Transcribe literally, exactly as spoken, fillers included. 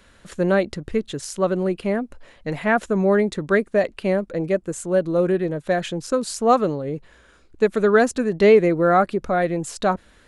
half the night to pitch a slovenly camp, and half the morning to break that camp and get the sled loaded in a fashion so slovenly that for the rest of the day they were occupied in stopping